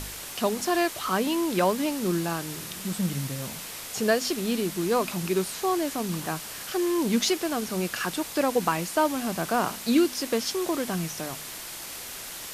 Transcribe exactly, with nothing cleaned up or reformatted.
경찰의 과잉 연행 논란. 무슨 일인데요? 지난 십이일이고요. 경기도 수원에서입니다. 한 육십 대 남성이 가족들하고 말싸움을 하다가 이웃집에 신고를 당했어요.